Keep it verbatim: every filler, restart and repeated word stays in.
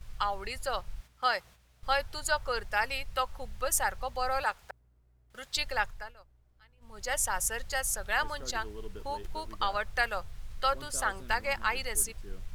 आवडीचो, हय, हय तूं जो करताली तो खूब्ब सारको बरो लागता, रुचीक लागतालो आनी म्हज्या सासरच्या सगळ्या मनशांक खूब खूब आवडटालो तो तूं सांगता गे आई रेसिपी